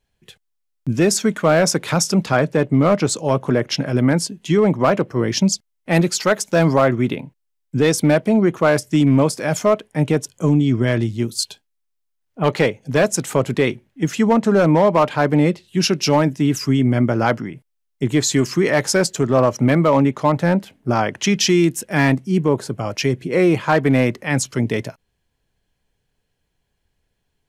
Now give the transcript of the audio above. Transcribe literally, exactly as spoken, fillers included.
This requires a custom type that merges all collection elements during write operations and extracts them while reading. This mapping requires the most effort and gets only rarely used. Okay, that's it for today. If you want to learn more about Hibernate, you should join the free member library. It gives you free access to a lot of member-only content, like cheat sheets and ebooks about J P A, Hibernate, and Spring Data.